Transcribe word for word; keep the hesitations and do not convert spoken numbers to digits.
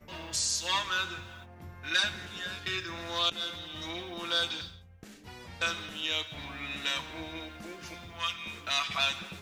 الصمد لم يلد ولم يولد لم يكن له كفوا أحد.